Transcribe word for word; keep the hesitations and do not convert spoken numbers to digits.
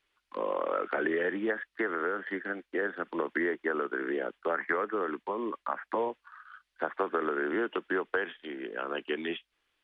καλλιέργειας και βεβαίως είχαν και σαπνοπία και ελαιοτριβία. Το αρχαιότερο λοιπόν αυτό, σε αυτό το ελαιοτριβείο, το οποίο πέρσι ανακαινίστηκε